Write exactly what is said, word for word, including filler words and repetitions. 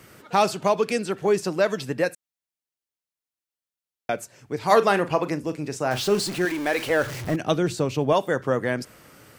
House Republicans are poised to leverage the debt cuts, with hardline Republicans looking to slash Social Security, Medicare, and other social welfare programs.